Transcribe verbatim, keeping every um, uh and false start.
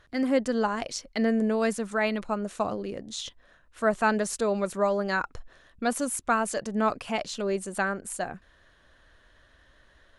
in her delight and in the noise of rain upon the foliage, for a thunderstorm was rolling up, Missus Sparsit did not catch Louisa's answer.